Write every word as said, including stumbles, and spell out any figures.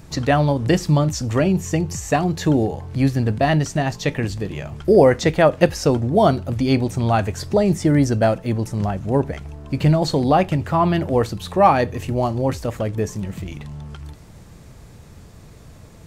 to download this month's Grain Synced sound tool used in the Bandersnatch Checkers video, or check out episode one of the Ableton Live Explained series about Ableton Live warping. You can also like and comment or subscribe if you want more stuff like this in your feed.